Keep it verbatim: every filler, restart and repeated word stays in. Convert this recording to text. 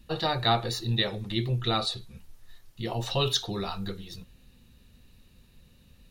Im Mittelalter gab es in der Umgebung Glashütten, die auf Holzkohle angewiesen waren.